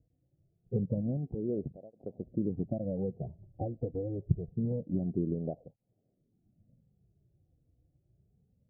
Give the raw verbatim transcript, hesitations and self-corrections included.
El cañón podía disparar proyectiles de carga hueca, alto poder explosivo y antiblindaje.